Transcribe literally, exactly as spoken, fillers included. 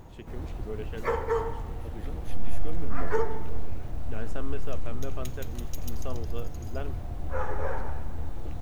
çekiyormuş ki böyle şeyler yapıyormuş. Tabii canım, şimdi hiç görmüyorum. Yani sen mesela Pembe Panter insan olsa izler mi?